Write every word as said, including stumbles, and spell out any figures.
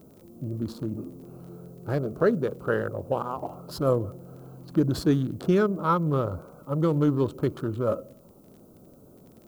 You can be seated. I haven't prayed that prayer in a while, so it's good to see you. Kim, I'm uh, I'm going to move those pictures up.